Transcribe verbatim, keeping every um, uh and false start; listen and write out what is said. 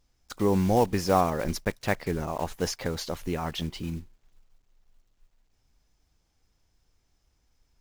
grow more bizarre and spectacular off this coast of the Argentine.